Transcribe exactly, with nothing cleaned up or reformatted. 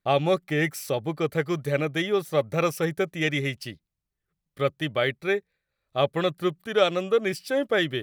ଆମ କେକ୍ ସବୁ କଥାକୁ ଧ୍ୟାନ ଦେଇ ଓ ଶ୍ରଦ୍ଧାର ସହିତ ତିଆରି ହେଇଚି, ପ୍ରତି ବାଇଟ୍‌ରେ ଆପଣ ତୃପ୍ତିର ଆନନ୍ଦ ନିଶ୍ଚୟ ପାଇବେ।